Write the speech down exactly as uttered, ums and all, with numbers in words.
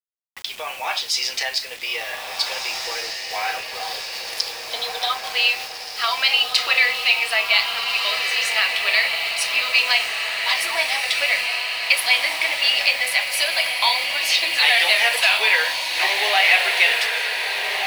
Keep on watching. Season ten is going to be a, it's going to be quite a wild ride. And you would not believe how many Twitter things I get from people who doesn't have Twitter. So people being like, why doesn't Landon have a Twitter? Is Landon going to be in this episode? Like all questions. I don't have a Twitter, nor will I ever get a Twitter.